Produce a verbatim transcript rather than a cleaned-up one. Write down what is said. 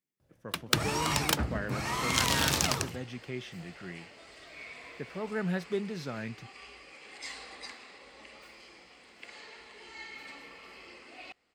for fulfilling the requirements for a Master's of Education degree. The program has been designed to